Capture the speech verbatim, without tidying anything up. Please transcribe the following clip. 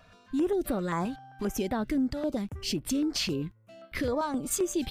一路走来，我学到更多的是坚持，渴望细细